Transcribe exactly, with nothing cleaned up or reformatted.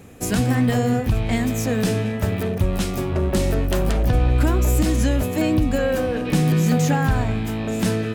some kind of answer. Crosses her fingers and tries